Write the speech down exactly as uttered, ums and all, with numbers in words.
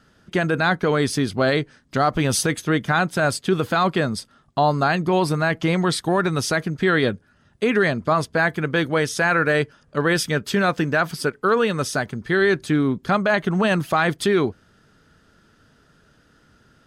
Weekend did not go A C's way, dropping a six three contest to the Falcons. All nine goals in that game were scored in the second period. Adrian bounced back in a big way Saturday, erasing a two nothing deficit early in the second period to come back and win five two.